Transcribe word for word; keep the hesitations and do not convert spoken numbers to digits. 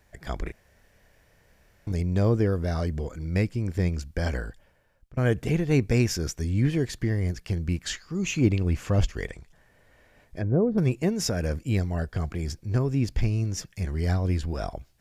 company. They know they're valuable in making things better, but on a day-to-day basis, the user experience can be excruciatingly frustrating. And those on the inside of E M R companies know these pains and realities well.